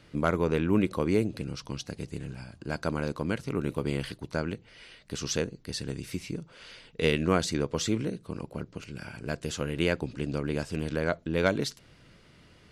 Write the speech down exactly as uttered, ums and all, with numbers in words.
Sin embargo, del único bien que nos consta que tiene la, la Cámara de Comercio, el único bien ejecutable que sucede, que es el edificio, eh, no ha sido posible, con lo cual pues la, la tesorería, cumpliendo obligaciones lega- legales,